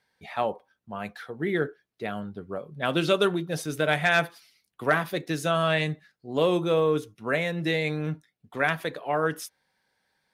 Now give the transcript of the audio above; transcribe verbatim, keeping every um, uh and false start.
help my career down the road. Now, there's other weaknesses that I have: graphic design, logos, branding, graphic arts.